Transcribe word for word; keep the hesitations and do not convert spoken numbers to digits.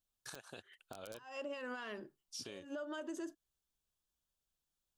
A ver, A ver, Germán, ¿qué es sí. lo más desesperante